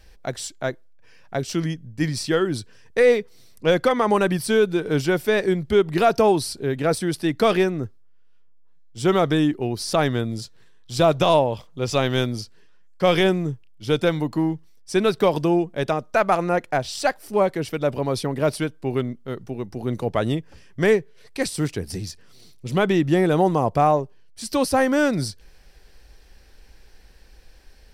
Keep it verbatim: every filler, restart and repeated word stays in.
actually délicieuse. Et euh, comme à mon habitude, je fais une pub gratos, euh, gracieuseté Corinne. Je m'habille au Simons. J'adore le Simons. Corinne, je t'aime beaucoup. C'est notre cordeau. Elle est en tabarnak à chaque fois que je fais de la promotion gratuite pour une, euh, pour, pour une compagnie. Mais qu'est-ce que tu veux que je te dise? Je m'habille bien, le monde m'en parle. Puis c'est au Simons.